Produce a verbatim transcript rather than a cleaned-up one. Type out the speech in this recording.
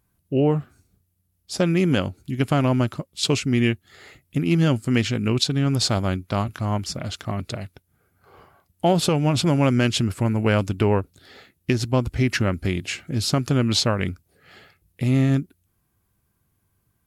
or send an email. You can find all my co- social media and email information at notesinonthesideline.com slash contact. Also, one something I want to mention before on the way out the door is about the Patreon page. It's something I've been starting. And